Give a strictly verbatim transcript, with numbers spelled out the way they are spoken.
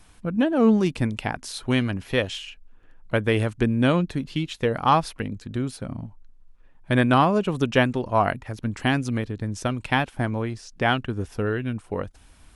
But not only can cats swim and fish, but they have been known to teach their offspring to do so. And a knowledge of the gentle art has been transmitted in some cat families down to the third and fourth.